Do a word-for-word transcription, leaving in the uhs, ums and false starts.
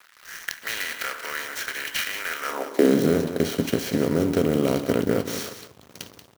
Finita poi inserirci nella Lucchese e successivamente nell'Akragas.